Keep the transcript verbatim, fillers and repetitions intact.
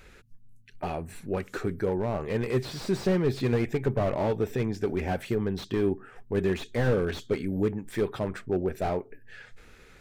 of what could go wrong. And it's just the same as, you know, you think about all the things that we have humans do where there's errors, but you wouldn't feel comfortable without